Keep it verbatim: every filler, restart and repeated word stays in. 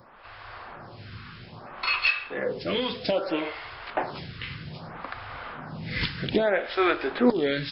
There's a little tussle. I got it so that the tool is